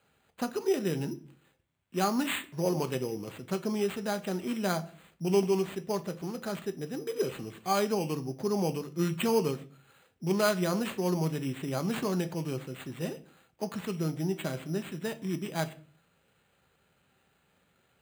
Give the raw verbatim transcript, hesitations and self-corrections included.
Takım üyelerinin yanlış rol modeli olması. Takım üyesi derken illa bulunduğunuz spor takımını kastetmedim, biliyorsunuz. Aile olur bu, kurum olur, ülke olur. Bunlar yanlış rol modeli ise, yanlış örnek oluyorsa size, o kısır döngünün içerisinde size iyi bir er